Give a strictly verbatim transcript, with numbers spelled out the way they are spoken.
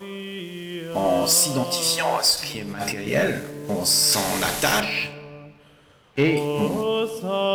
en s'identifiant à ce qui est matériel, on s'en attache et on